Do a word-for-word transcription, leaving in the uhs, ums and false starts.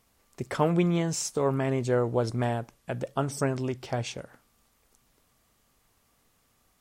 The convenience store manager was mad at the unfriendly cashier.